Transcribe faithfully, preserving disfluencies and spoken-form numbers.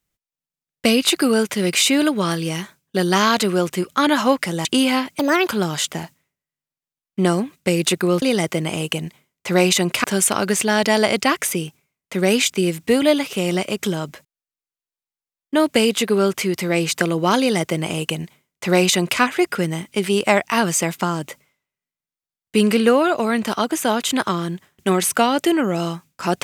Beidir go bhfuil tú ag siúl abhaile le lád a bhfuil tú anthóca le ihe i lean choláiste. No, beidir go bhfuil le duine éigin, tar éis an catas agus lád eile i dacsaí, tar éis díobh bualadh le chéile i gclub. No beidir go bhfuil tú tar éis dul abhaile le duine éigin, tar éis an ceathra cuine a bhí ar amhas ar fad. Bíonn go leor orintha agus áit na an, nóir scáú na rá, cad